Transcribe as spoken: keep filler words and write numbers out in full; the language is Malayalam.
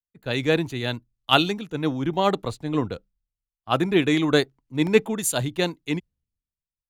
കൈകാര്യം ചെയ്യാൻ അല്ലെങ്കിൽ തന്നെ ഒരുപാട് പ്രശ്നങ്ങളുണ്ട്. അതിൻ്റെ ഇടയിലൂടെ നിന്നെക്കൂടി സഹിക്കാൻ എനി